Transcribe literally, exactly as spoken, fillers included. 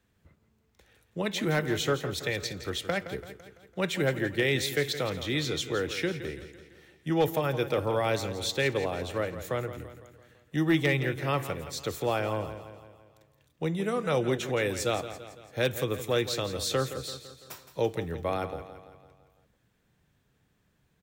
Once you have your circumstance in perspective, once you have your gaze fixed on Jesus where it should be, you will find that the horizon will stabilize right in front of you. You regain your confidence to fly on. When you don't know which way is up, head for the flakes on the surface. Open your Bible.